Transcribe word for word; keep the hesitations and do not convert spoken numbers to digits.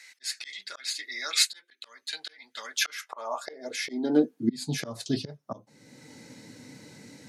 Es gilt als die erste bedeutende in deutscher Sprache erschienene wissenschaftliche Arbeit.